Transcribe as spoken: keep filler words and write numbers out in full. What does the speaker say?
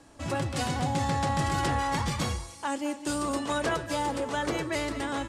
अरे तू मोरा प्यार वाली में ना